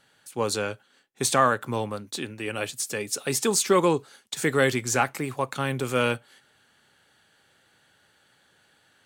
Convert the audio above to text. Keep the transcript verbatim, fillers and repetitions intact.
It was a historic moment in the United States. I still struggle to figure out exactly what kind of a